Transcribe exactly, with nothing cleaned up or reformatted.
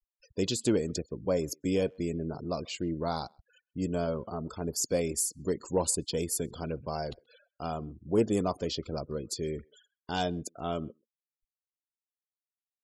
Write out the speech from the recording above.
they just do it in different ways. Beard being in that luxury rap, you know, um, kind of space, Rick Ross adjacent kind of vibe. Um, weirdly enough, they should collaborate too. And um,